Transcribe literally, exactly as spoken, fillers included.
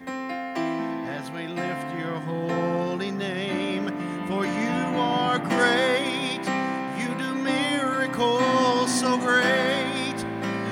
as we lift your holy name. For you are great, you do miracles so great.